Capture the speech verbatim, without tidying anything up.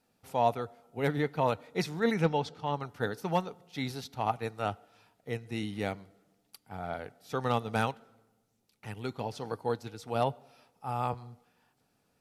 Father, whatever you call it. It's really the most common prayer. It's the one that Jesus taught in the in the um, uh, Sermon on the Mount, and Luke also records it as well. Um,